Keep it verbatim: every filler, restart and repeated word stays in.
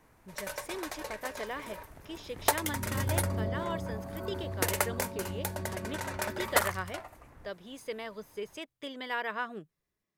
जब से मुझे पता चला है कि शिक्षा मंत्रालय कला और संस्कृति के कार्यक्रमों के लिए धन में कटौती कर रहा है, तभी से मैं गुस्से से तिलमिला रहा हूँ।